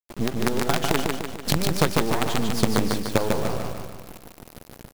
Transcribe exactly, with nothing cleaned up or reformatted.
You're, you're actually, to me it's like you're watching somebody's photo.